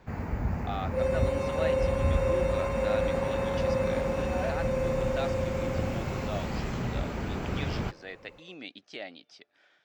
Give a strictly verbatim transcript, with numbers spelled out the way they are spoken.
А когда вы называете имя Бога, да, мифологическое, вы как бы вытаскиваете Бога за уши туда, вы его держите за это имя и тянете.